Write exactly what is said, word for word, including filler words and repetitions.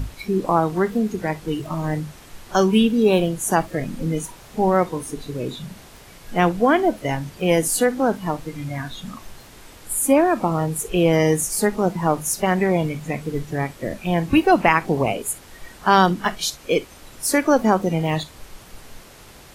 who are working directly on alleviating suffering in this horrible situation. Now, one of them is Circle of Health International. Sarah Bonds is Circle of Health's founder and executive director, and we go back a ways. Um, it, Circle of Health International